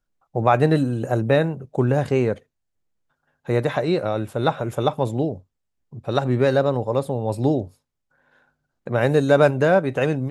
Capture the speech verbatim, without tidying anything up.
وبعدين الألبان كلها خير. هي دي حقيقة، الفلاح الفلاح مظلوم. الفلاح بيبيع لبن وخلاص، هو مظلوم. مع ان اللبن ده بيتعمل